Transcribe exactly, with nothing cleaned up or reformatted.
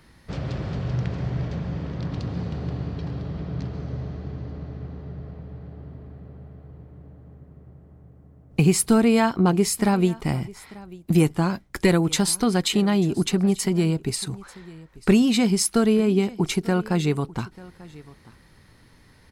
Historia magistra vitae. Věta, kterou často začínají učebnice dějepisu. Prý, že historie je učitelka života.